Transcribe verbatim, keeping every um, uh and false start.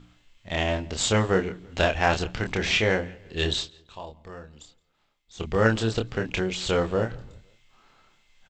and the server that has a printer share is called Burns. So Burns is the printer server.